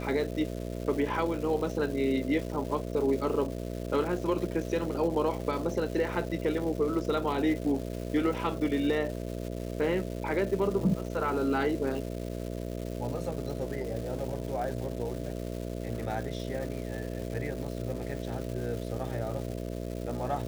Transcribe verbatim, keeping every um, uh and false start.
الحاجات دي، فبيحاول ان هو مثلا يفهم اكتر ويقرب. لو لاحظت برضو كريستيانو من اول ما راح بقى مثلا تلاقي حد يكلمه فيقول له سلام عليكم، يقول له الحمد لله، فاهم؟ الحاجات دي برضو بتأثر على اللعيبه يعني. والله صح، ده طبيعي يعني. انا برضو عايز برضو اقول لك ان معلش يعني فريق النصر ده ما كانش حد بصراحه يعرفه لما راح